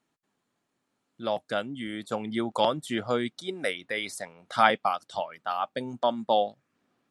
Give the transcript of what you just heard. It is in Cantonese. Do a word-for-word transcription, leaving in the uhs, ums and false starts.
落緊雨仲要趕住去堅尼地城太白台打乒乓波